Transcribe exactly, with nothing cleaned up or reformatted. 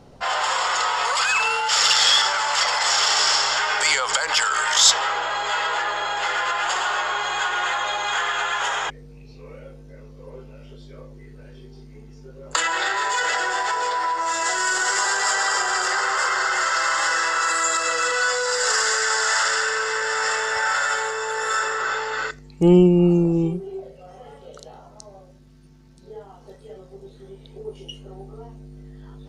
The Avengers. Mm.